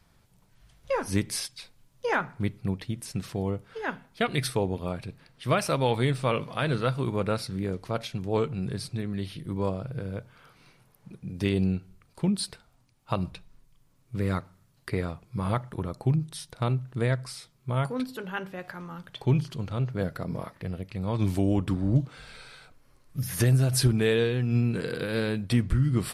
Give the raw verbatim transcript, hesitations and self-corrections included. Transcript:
ja. sitzt. Ja. Mit Notizen voll. Ja. Ich habe nichts vorbereitet. Ich weiß aber auf jeden Fall eine Sache, über das wir quatschen wollten, ist nämlich über äh, den Kunsthandwerkermarkt oder Kunsthandwerksmarkt. Kunst- und Handwerkermarkt. Kunst- und Handwerkermarkt in Recklinghausen, wo du sensationellen äh, Debüt